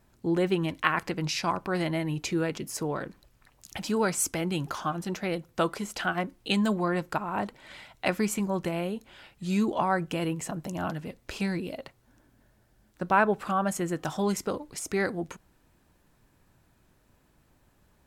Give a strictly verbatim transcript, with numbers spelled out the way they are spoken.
living and active and sharper than any two-edged sword. If you are spending concentrated, focused time in the Word of God every single day, you are getting something out of it, period. The Bible promises that the Holy Spirit will